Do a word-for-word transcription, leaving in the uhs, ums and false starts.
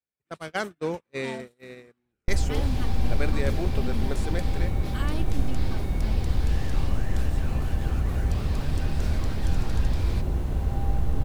está pagando eh, eh, eso, la pérdida de puntos del primer semestre.